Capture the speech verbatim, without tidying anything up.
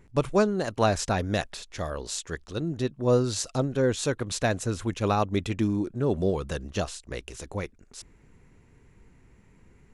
But when at last I met Charles Strickland, it was under circumstances which allowed me to do no more than just make his acquaintance.